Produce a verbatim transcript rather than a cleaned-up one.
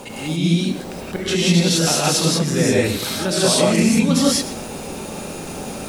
e pertinentes às suas quiserem. Olha só, tem duas